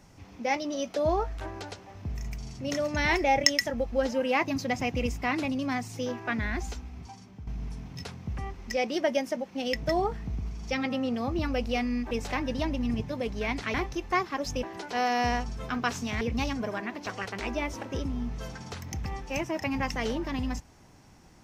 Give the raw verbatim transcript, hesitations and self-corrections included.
Dan ini itu minuman dari serbuk buah zuriat yang sudah saya tiriskan, dan ini masih panas. Jadi bagian serbuknya itu jangan diminum, yang bagian tiriskan. Jadi yang diminum itu bagian air. Kita harus tip uh, ampasnya, airnya yang berwarna kecoklatan aja seperti ini. Oke, saya pengen rasain karena ini masih